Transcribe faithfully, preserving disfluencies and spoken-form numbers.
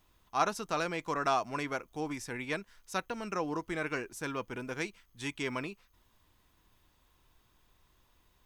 அரசு தலைமை கொறடா முனைவர் கோவி செழியன், சட்டமன்ற உறுப்பினர்கள் செல்வ பெருந்தகை, ஜி கே மணி,